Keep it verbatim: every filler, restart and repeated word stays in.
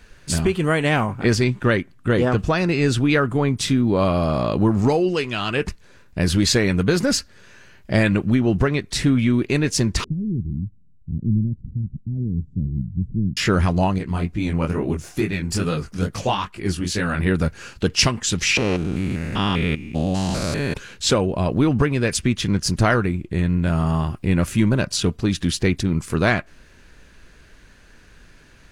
No. Speaking right now. Is he? Great, great. Yeah. The plan is we are going to, uh, we're rolling on it, as we say in the business, and we will bring it to you in its entirety in the next half hour or so. We just weren't sure how long it might be and whether it would fit into the, the clock, as we say around here, the, the chunks of show. So uh, we'll bring you that speech in its entirety in uh, in a few minutes, so please do stay tuned for that.